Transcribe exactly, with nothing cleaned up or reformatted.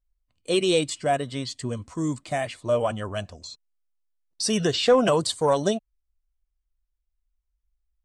eighty-eight Strategies to Improve Cash Flow on Your Rentals. See the show notes for a link